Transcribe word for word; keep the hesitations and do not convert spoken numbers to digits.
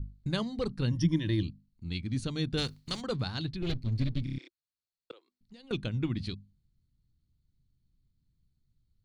Number ക്രഞ്ചിങ്ങിനിടയിൽ നികുതി സമയത്ത് നമ്മുടെ വാലറ്റുകളെ പുഞ്ചിരിപ്പിക്കുക ഞങ്ങൾ കണ്ടുപിടിച്ചു.